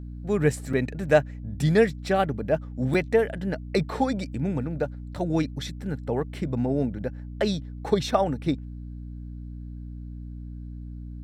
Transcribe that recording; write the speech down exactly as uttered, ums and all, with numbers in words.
Restaurant ꯑꯗꯨꯗ dinner ꯆꯥꯔꯨꯕꯗ waiter ꯑꯗꯨꯅ ꯑꯩꯈꯣꯏꯒꯤ ꯏꯃꯨꯡ ꯃꯅꯨꯡꯗ ꯊꯑꯣꯏ ꯎꯁꯤꯠꯇꯅ ꯇꯧꯔꯛꯈꯤꯕ ꯃꯑꯣꯡꯗꯨꯗ ꯑꯩ ꯈꯣꯏꯁꯥꯎꯅꯈꯤ꯫